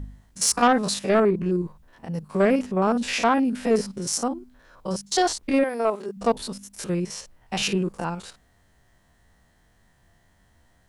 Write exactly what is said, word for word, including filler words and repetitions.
The sky was very blue, and the great round shining face of the sun was just peering over the tops of the trees as she looked out.